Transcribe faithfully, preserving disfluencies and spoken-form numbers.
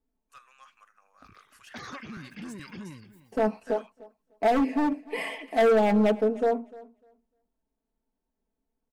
لونه احمر، هو ما فيهوش حاجه احمر في الاستوى اصلا. صح صح. ايوه. ايوه عامة صح.